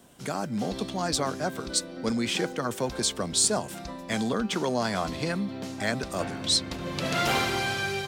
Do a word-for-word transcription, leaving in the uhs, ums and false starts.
God multiplies our efforts when we shift our focus from self and learn to rely on Him and others.